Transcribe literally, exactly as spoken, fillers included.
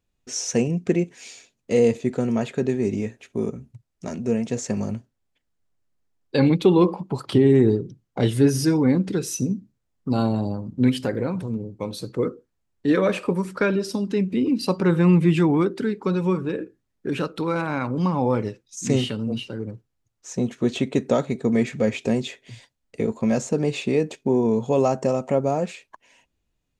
sempre é, ficando mais que eu deveria, tipo, na- durante a semana. É muito louco porque às vezes eu entro assim na, no Instagram, vamos, vamos supor, e eu acho que eu vou ficar ali só um tempinho, só para ver um vídeo ou outro, e quando eu vou ver, eu já tô há uma hora Sim, mexendo no Instagram. sim, tipo, o TikTok, que eu mexo bastante, eu começo a mexer, tipo, rolar a tela pra baixo.